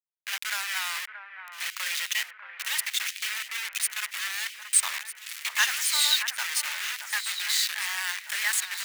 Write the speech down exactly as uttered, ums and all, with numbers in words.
naturalna kolej rzeczy. Natomiast te książki mimo wszystko robimy solo. Czekamy solo i czekamy solo. A widzisz, to ja sobie